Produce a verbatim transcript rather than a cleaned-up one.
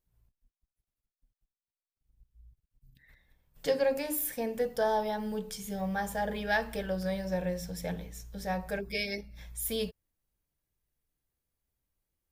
Yo creo que es gente todavía muchísimo más arriba que los dueños de redes sociales. O sea, creo que sí.